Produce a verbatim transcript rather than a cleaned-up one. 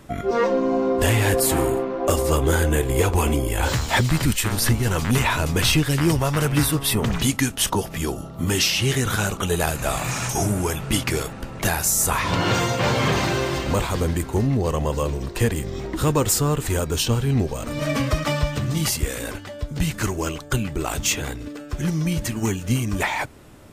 دايهاتسو الضمانة اليابانية. حبيتوا تشرو سيارة مليحة ماشي غالية ومعمرة بليزوبسيون؟ بيك اب سكوربيو ماشي غير خارق للعادة، هو البيك اب تاع الصح. مرحبا بكم ورمضان كريم. خبر صار في هذا الشهر المبارك. نيسير بيكر والقلب العطشان، لميت الوالدين لحب